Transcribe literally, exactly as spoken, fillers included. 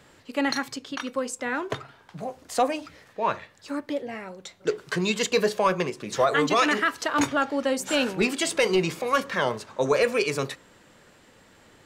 You're going to have to keep your voice down. What? Sorry? Why? You're a bit loud. Look, can you just give us five minutes, please, right? And We're you're going to have to unplug all those things. We've just spent nearly five pounds or whatever it is on...